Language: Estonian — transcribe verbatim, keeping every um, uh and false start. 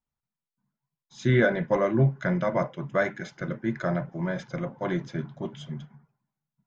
Siiani pole Luken tabatud väikestele pikanäpumeestele politseid kutsunud.